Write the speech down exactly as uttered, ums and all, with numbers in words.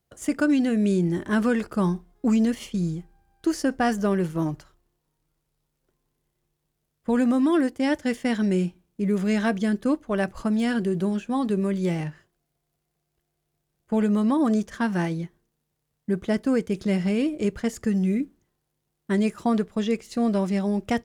C'est comme une mine, un volcan ou une fille. Tout se passe dans le ventre. Pour le moment, le théâtre est fermé. Il ouvrira bientôt pour la première de Don Juan de Molière. Pour le moment, on y travaille. Le plateau est éclairé et presque nu. Un écran de projection d'environ quatre